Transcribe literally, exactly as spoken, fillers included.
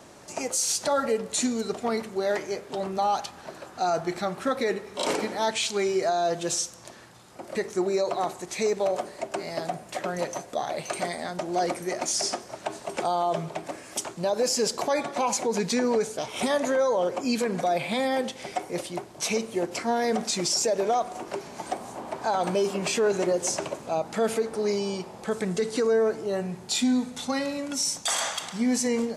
it's started to the point where it will not uh, become crooked. You can actually uh, just pick the wheel off the table and turn it by hand like this. Um, now this is quite possible to do with a hand drill or even by hand if you take your time to set it up, uh, making sure that it's uh, perfectly perpendicular in two planes, using